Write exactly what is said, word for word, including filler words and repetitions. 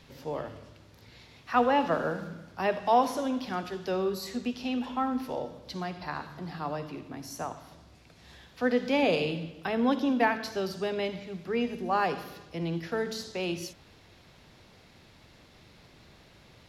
before. However, I have also encountered those who became harmful to my path and how I viewed myself. For today, I am looking back to those women who breathed life and encouraged space